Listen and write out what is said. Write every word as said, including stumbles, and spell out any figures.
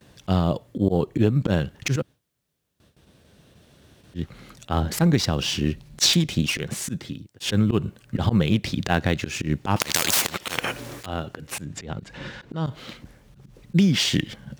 呃，我原本就说，呃，三个小时七题选四题申论，然后每一题大概就是八百到一千呃个字这样子。那历史